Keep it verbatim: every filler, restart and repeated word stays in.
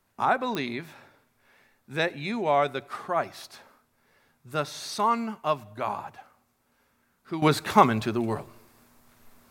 I believe that you are the Christ, the Son of God, who was come into the world.